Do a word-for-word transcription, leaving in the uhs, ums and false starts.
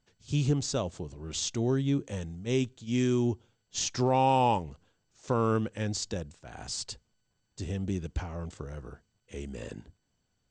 He himself will restore you and make you strong, firm, and steadfast. To him be the power and forever. Amen.